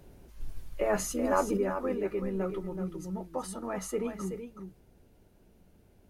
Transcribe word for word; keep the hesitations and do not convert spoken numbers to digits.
È assimilabile a quelle che nell'automobilismo possono essere i gru.